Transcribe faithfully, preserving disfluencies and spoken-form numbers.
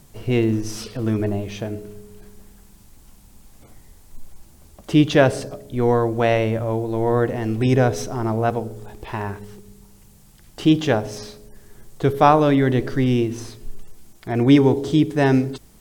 his illumination. Teach us your way, O Lord, and lead us on a level path. Teach us to follow your decrees, and we will keep them